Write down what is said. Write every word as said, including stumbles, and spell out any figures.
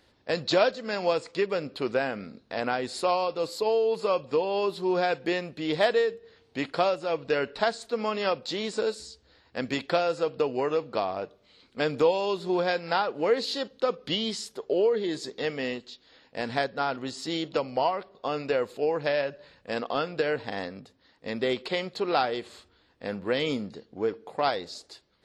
And judgment was given to them, and I saw the souls of those who had been beheaded because of their testimony of Jesus and because of the word of God, and those who had not worshipped the beast or his image, and had not received the mark on their forehead and on their hand, and they came to life and reigned with Christ